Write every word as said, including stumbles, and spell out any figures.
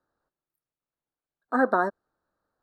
Our Bible